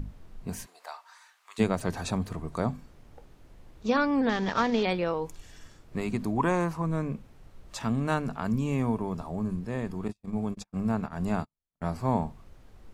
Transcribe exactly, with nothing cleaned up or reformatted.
였습니다. 문제 가사를 다시 한번 들어볼까요? 장난 아니에요. 네, 이게 노래에서는 장난 아니에요로 나오는데 노래 제목은 장난 아냐 라서